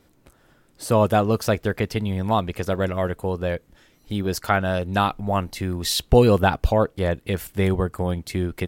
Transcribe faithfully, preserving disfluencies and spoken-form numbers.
So that looks like they're continuing along, because I read an article that he was kind of not want to spoil that part yet if they were going to